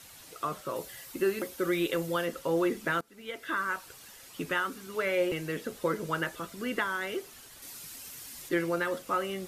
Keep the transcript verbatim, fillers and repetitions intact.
also, because he's three and one is always bound to be a cop. He found his way, and there's of course one that possibly dies. There's one that was probably in